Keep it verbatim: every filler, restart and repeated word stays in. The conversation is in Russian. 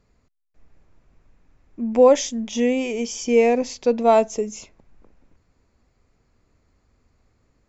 бош джи си эр сто двадцать